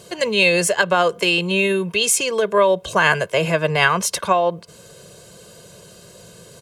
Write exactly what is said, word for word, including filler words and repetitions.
In the news about the new B C Liberal plan that they have announced called